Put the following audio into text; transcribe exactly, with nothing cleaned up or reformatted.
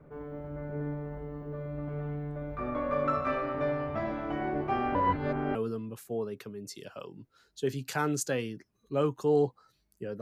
Know them before they come into your home. So if you can stay local, you know,